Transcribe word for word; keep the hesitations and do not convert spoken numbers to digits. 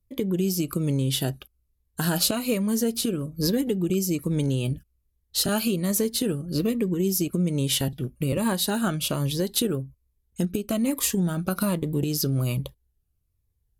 digurizi ikumi n'ishatu, aha shaaha emwe z'ekiro zibe digurizi ikumi n'ina, shaaha ina z'ekiro zibe digurizi ikumi n'ishatu, reero aha shaaha mushanju z'ekiro empiita n'ekushuuma mpaka aha digurizi mwenda.